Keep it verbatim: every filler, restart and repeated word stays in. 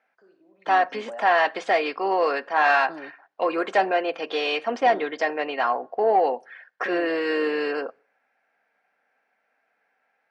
다 비슷한 비슷하고 다 음. 어, 요리 장면이 되게 섬세한 음. 요리 장면이 나오고 그